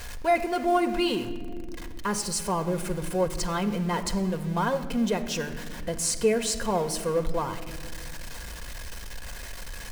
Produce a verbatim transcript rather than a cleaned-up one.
Where can the boy be?" asked his father for the fourth time in that tone of mild conjecture that scarce calls for reply.